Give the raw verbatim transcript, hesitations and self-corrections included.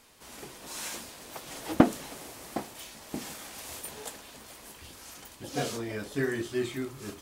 It's definitely a serious issue. It's